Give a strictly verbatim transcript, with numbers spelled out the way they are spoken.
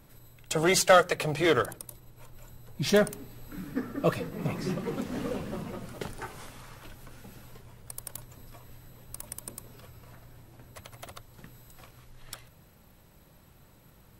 to restart the computer. You sure? Okay, thanks.